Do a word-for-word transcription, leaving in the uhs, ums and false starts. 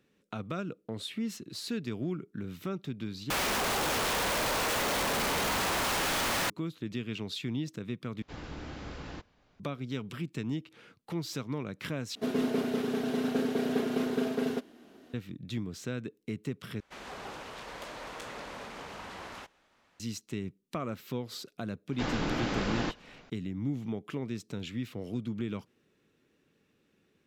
À Bâle, en Suisse, se déroule le vingt-deuxième Holocauste. Les dirigeants sionistes avaient perdu la barrière britannique concernant la création. Le chef du Mossad était présent. Résisté par la force à la politique britannique et les mouvements clandestins juifs ont redoublé leur